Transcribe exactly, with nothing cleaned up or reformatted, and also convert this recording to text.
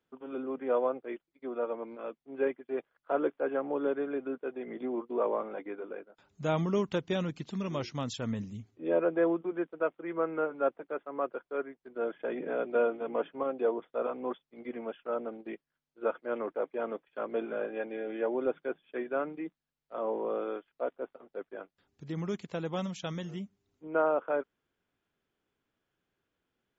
لوري اوان په کې ولغه کومځای کې خلک تجمع لري دلته د ملي اردو اوان لګیدلای دا د مړو ټپیانو کې څومره ماشومان شامل دي یاره د حدود تقریبا د تکه سمات ښکاری چې د شای د ماشومان دی او سره نور سپینګری مشران هم دي زخمیانو ټپیانو کې شامل یعنی یو لس کس شهیدان دي او شپږ کس هم ټپیان په دې مړو کې طالبان هم شامل دي نه خیر